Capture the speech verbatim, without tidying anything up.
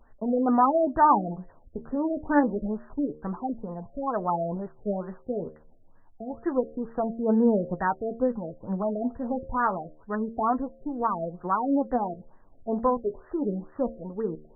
And when the morrow dawned, the king returned with his suite from hunting and sat awhile in his fair estate. After which he sent the emirs about their business, and went into his palace, where he found his two wives lying abed, and both exceeding sick and weak.